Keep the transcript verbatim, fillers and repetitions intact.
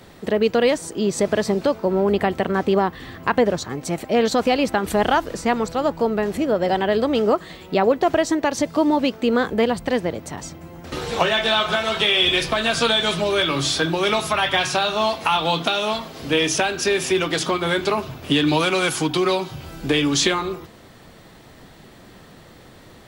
entre Vitories y se presentó como única alternativa a Pedro Sánchez. El socialista en Ferraz se ha mostrado convencido de ganar el domingo y ha vuelto a presentarse como víctima de las tres derechas. Hoy ha quedado claro que en España solo hay dos modelos. El modelo fracasado, agotado de Sánchez y lo que esconde dentro, y el modelo de futuro, de ilusión,